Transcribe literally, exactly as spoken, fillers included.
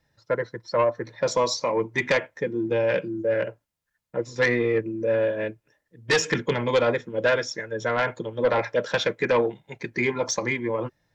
اختلفت سواء في الحصص أو الدكك ال ال زي ال- الديسك اللي كنا بنقعد عليه في المدارس. يعني زمان كنا بنقعد على حاجات خشب كده، وممكن تجيب لك صليبي ولا